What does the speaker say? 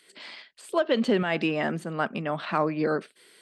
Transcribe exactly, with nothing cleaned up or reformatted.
slip into my D Ms and let me know how you're